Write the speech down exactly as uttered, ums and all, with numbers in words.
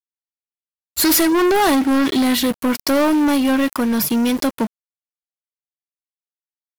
Su segundo álbum les reportó un mayor reconocimiento popular.